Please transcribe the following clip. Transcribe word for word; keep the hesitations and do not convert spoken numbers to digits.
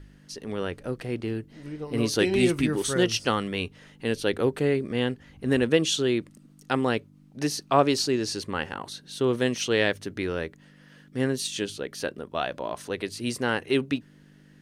And we're like, okay, dude. And he's like, these people snitched on me. And it's like, okay, man. And then eventually, I'm like, this. Obviously, this is my house. So eventually, I have to be like, man, this is just like setting the vibe off. Like, it's he's not. It would be